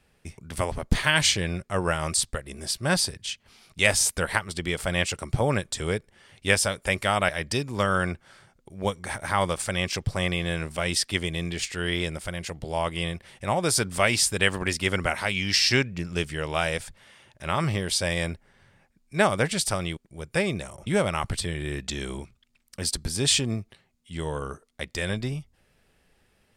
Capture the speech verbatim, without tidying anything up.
develop a passion around spreading this message. Yes, there happens to be a financial component to it. Yes, I, thank God I, I did learn what how the financial planning and advice giving industry and the financial blogging and, and all this advice that everybody's given about how you should live your life. And I'm here saying, no, they're just telling you what they know. You have an opportunity to do is to position your identity,